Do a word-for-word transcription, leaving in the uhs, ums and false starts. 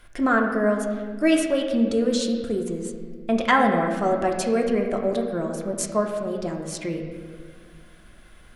Come on, girls. Grace Waite can do as she pleases. And Eleanor, followed by two or three of the older girls, went scornfully down the street.